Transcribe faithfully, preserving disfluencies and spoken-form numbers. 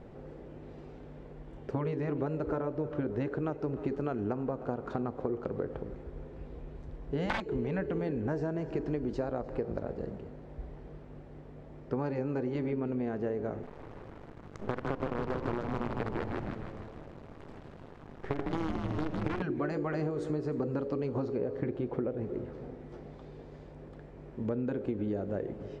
थोड़ी देर बंद करा दो, फिर देखना तुम कितना लंबा कारखाना खोल कर बैठोगे। एक मिनट में न जाने कितने विचार आपके अंदर आ जाएंगे। तुम्हारे अंदर ये भी मन में आ जाएगा, खिड़की बड़े बड़े हैं, उसमें से बंदर तो नहीं घुस गया, खिड़की खुला रह गई, बंदर की भी याद आएगी।